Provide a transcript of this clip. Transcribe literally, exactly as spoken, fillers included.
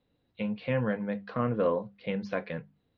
In Cameron, McConville came second.